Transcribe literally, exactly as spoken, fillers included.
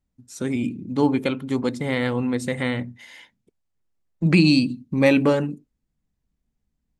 सही। दो विकल्प जो बचे हैं उनमें से हैं बी मेलबर्न,